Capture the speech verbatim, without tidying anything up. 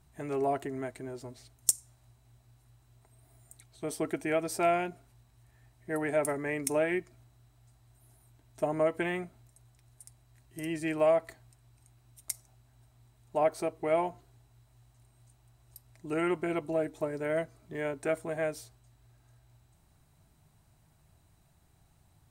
and the locking mechanisms. So let's look at the other side. Here we have our main blade, thumb opening, easy lock, locks up well. Little bit of blade play there. Yeah, it definitely has